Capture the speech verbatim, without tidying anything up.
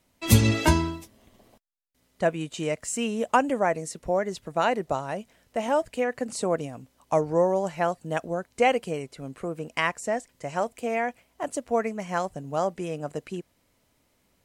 W G X C underwriting support is provided by the Healthcare Consortium, a rural health network dedicated to improving access to health care and supporting the health and well-being of the people.